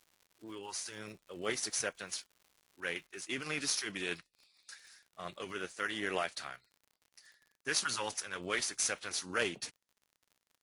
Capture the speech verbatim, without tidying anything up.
we will assume a waste acceptance rate is evenly distributed um, over the thirty-year lifetime. This results in a waste acceptance rate